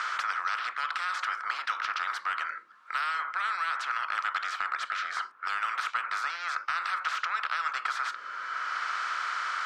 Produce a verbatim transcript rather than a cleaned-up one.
to the Heredity Podcast with me, Doctor James Bergen. Now, brown rats are not everybody's favourite species. They're known to spread disease and have destroyed island ecosystems.